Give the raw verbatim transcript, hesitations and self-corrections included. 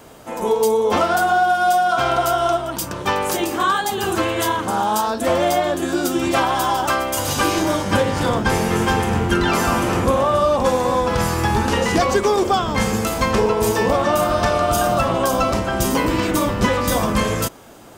Oh, oh, sing hallelujah, hallelujah. We will praise your name. Oh, oh, get your groove on. Oh, oh, we will praise your name.